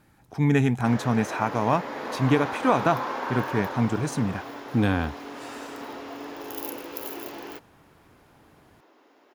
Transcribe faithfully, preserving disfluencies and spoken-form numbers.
국민의힘 당 차원의 사과와 징계가 필요하다 이렇게 강조를 했습니다. 네.